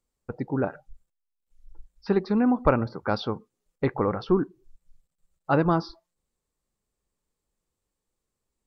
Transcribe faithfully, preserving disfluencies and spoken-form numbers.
particular. Seleccionemos para nuestro caso el color azul. Además,